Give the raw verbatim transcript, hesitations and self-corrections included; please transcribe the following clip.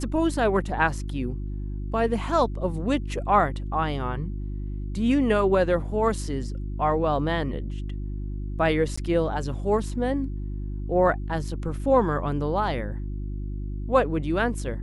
Suppose I were to ask you, by the help of which art, Ion, do you know whether horses are well managed? By your skill as a horseman, or as a performer on the lyre? What would you answer?